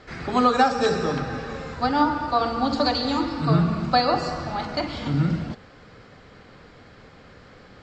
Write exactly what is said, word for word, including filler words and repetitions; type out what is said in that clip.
¿Cómo lograste esto? Bueno, con mucho cariño, con uh-huh. juegos como este. Uh-huh.